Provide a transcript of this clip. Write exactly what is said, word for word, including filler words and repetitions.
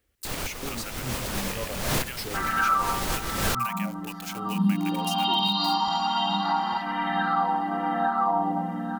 Sokkal szebb, hogy a sorok is a nekem pontosan volt meg, nem azt nem.